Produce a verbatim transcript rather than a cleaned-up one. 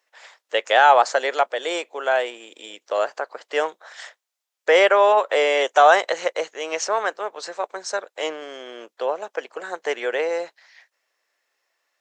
de que ah, va a salir la película y, y toda esta cuestión. Pero eh, estaba en, en ese momento me puse fue a pensar en todas las películas anteriores